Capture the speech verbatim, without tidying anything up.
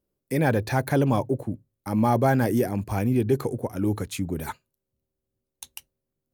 Ina da takalma uku, amma ba na iya amfani da duka uku a lokaci guda.